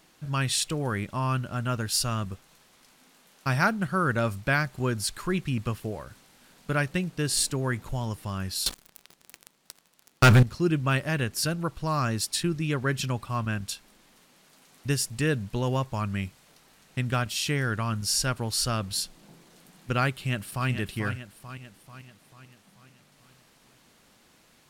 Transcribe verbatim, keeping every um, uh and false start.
my story on another sub. I hadn't heard of Backwoods Creepy before, but I think this story qualifies. I've included my edits and replies to the original comment. This did blow up on me, and got shared on several subs, but I can't find can't it here. Find it, find it, find it, find it, find it, find it.